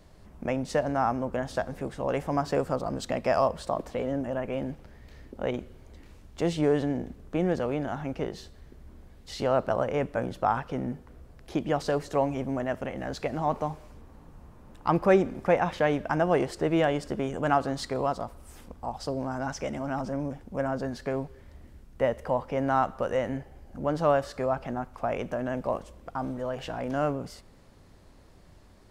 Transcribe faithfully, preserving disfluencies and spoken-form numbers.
mindset in that I'm not going to sit and feel sorry for myself. I'm just going to get up, start training there again. Like, just using, being resilient, I think it's just your ability to bounce back and keep yourself strong even when everything is getting harder. I'm quite, quite a shy, I never used to be. I used to be, when I was in school, I was a arsehole, man, that's getting when I was in, when I was in school, dead cocky and that, but then once I left school, I kind of quieted down and got, I'm really shy now.